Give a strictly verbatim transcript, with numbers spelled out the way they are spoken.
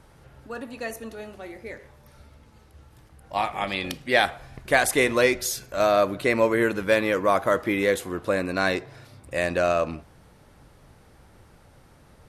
What have you guys been doing while you're here? I mean, yeah, Cascade Lakes. Uh, we came over here to the venue at Rock Hard P D X where we were playing the night, and um,